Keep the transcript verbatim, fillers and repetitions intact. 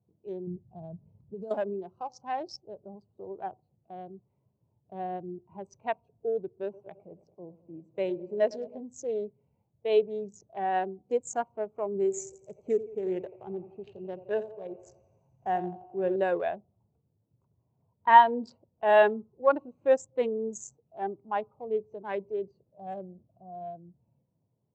in uh, the Wilhelmina Gasthuis, the, the hospital that um, um, has kept all the birth records of these babies. And as you can see, babies um, did suffer from this acute period of undernutrition. Their birth weights um, were lower. And um, one of the first things um, my colleagues and I did um, um,